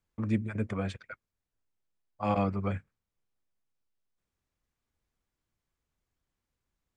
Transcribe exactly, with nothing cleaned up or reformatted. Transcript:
دي بجد بتبقى شكلها. اه دبي.